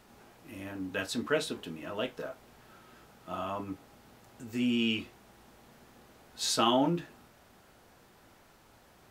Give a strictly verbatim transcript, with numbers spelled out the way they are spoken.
And that's impressive to me. I like that. Um, the sound